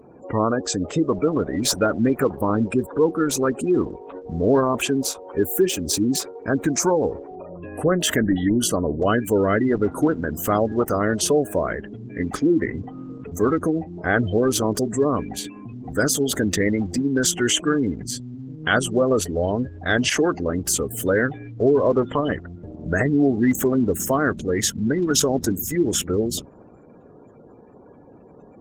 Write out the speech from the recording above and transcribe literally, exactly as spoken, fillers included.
Products and capabilities that make up Vine give brokers like you more options, efficiencies, and control. Quench can be used on a wide variety of equipment fouled with iron sulfide, including vertical and horizontal drums, vessels containing demister screens, as well as long and short lengths of flare or other pipe. Manual refilling the fireplace may result in fuel spills